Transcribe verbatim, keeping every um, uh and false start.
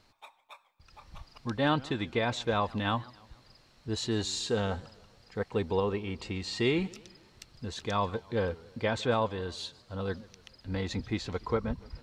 We're down to the gas valve now. This is uh, directly below the A T C. This gal uh, gas valve is another amazing piece of equipment.